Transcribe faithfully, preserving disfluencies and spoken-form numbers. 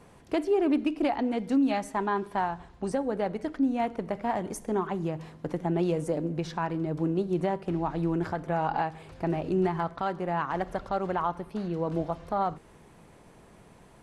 كثير بالذكر أن الدمية سامانثا مزودة بتقنيات الذكاء الاصطناعي وتتميز بشعر بني داكن وعيون خضراء، كما إنها قادرة على التقارب العاطفي ومغطاة